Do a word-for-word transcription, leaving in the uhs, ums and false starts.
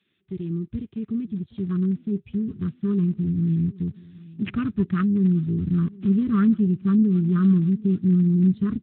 Perché, come ti dicevo, non sei più da sola in quel momento. Il corpo cambia ogni giorno. È vero anche che quando viviamo vite in un certo